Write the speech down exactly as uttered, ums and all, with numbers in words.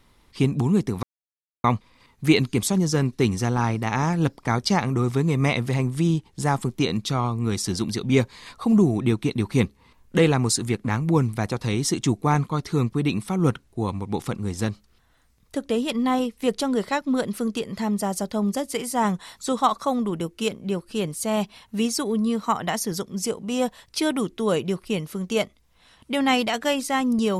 khiến bốn người tử vong. Viện Kiểm soát Nhân dân tỉnh Gia Lai đã lập cáo trạng đối với người mẹ về hành vi giao phương tiện cho người sử dụng rượu bia, không đủ điều kiện điều khiển. Đây là một sự việc đáng buồn và cho thấy sự chủ quan coi thường quy định pháp luật của một bộ phận người dân. Thực tế hiện nay, việc cho người khác mượn phương tiện tham gia giao thông rất dễ dàng dù họ không đủ điều kiện điều khiển xe, ví dụ như họ đã sử dụng rượu bia, chưa đủ tuổi điều khiển phương tiện. Điều này đã gây ra nhiều